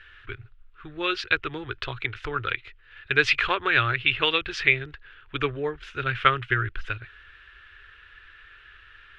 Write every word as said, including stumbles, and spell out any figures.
who was at the moment talking to Thorndyke, and as he caught my eye, he held out his hand with a warmth that I found very pathetic.